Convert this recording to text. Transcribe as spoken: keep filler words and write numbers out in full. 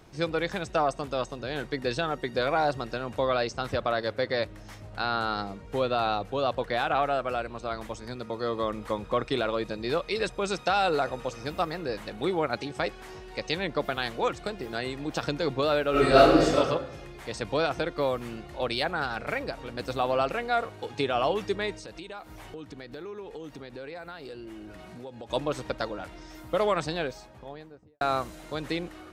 de origen está bastante, bastante bien. El pick de Janna, el pick de Gragas, mantener un poco la distancia para que Peke uh, pueda, pueda pokear. Ahora hablaremos de la composición de pokeo con, con Corki largo y tendido. Y después está la composición también de, de muy buena teamfight que tiene en Copenhagen Worlds, Quentin. Hay mucha gente que puede haber olvidado el trozo que se puede hacer con Orianna Rengar. Le metes la bola al Rengar, tira la ultimate, se tira, ultimate de Lulu, ultimate de Orianna y el wombo combo es espectacular. Pero bueno, señores, como bien decía Quentin,